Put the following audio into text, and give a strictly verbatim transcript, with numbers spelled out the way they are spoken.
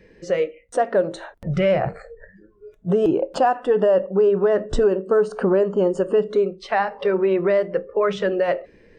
It's a second death. The chapter that we went to in First Corinthians, the fifteenth chapter, we read the portion that